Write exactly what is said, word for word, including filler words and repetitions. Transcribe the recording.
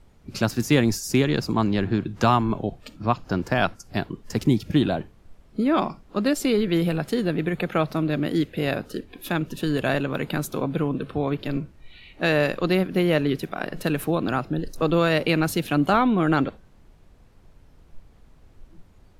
klassificeringsserie som anger hur damm- och vattentät en teknikpryl är. Ja, och det ser ju vi hela tiden. Vi brukar prata om det med I P typ femtiofyra eller vad det kan stå beroende på vilken... Eh, och det, det gäller ju typ telefoner och allt möjligt. Och då är ena siffran damm och den andra...